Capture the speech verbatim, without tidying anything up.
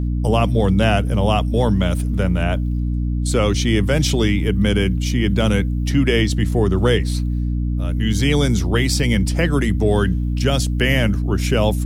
a lot more than that and a lot more meth than that. So she eventually admitted she had done it two days before the race. Uh, New Zealand's Racing Integrity Board just banned Rochelle